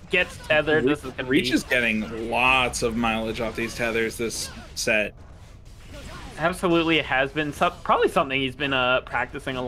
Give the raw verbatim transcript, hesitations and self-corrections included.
gets tethered. This is gonna Reach be... is getting lots of mileage off these tethers this set. Absolutely, it has been some, probably something he's been uh, practicing a lot.